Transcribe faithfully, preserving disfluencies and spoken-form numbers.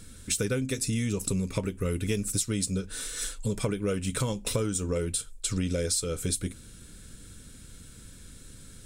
which they don't get to use often on the public road. Again, for this reason that on the public road you can't close a road to relay a surface because